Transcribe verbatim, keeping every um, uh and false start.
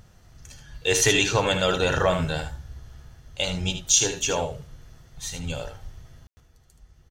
Es el hijo menor de Rhonda en Mitchell Young, señor.